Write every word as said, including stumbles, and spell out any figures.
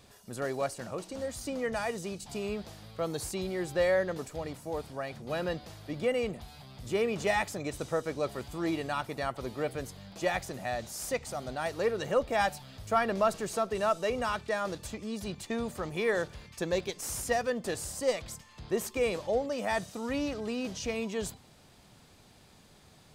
Missouri Western hosting their senior night as each team from the seniors there, number twenty-fourth ranked women. Beginning, Jamie Jackson gets the perfect look for three to knock it down for the Griffins. Jackson had six on the night. Later, the Hillcats trying to muster something up. They knocked down the two, easy two from here to make it seven to six. This game only had three lead changes